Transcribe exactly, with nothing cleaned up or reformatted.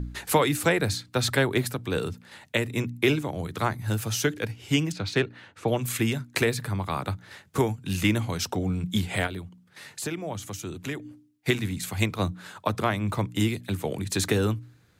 For i fredags, der skrev Ekstra Bladet, at en elleve-årig dreng havde forsøgt at hænge sig selv foran flere klassekammerater på Lindehøjskolen i Herlev. Selvmordsforsøget blev heldigvis forhindret, og drengen kom ikke alvorligt til skade.